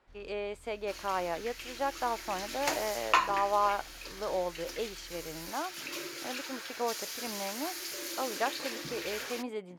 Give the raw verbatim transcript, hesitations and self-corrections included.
e, S G K'ya yatıracak. Daha sonra da e, davalı olduğu ev işvereninden e, bütün bu sigorta primlerini alacak. Tabii ki e, temiz edici